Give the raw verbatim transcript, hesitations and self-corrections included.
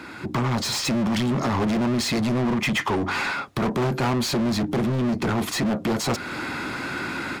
Palác s cimbuřím a hodinami s jedinou ručičkou. Proplétám se mezi prvními trhovci na Piazza